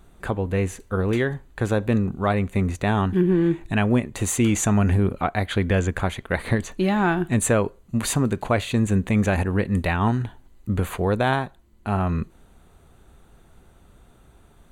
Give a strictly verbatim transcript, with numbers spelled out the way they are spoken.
a couple of days earlier because I've been writing things down, mm-hmm. and I went to see someone who actually does Akashic Records. Yeah. And so some of the questions and things I had written down before that, um,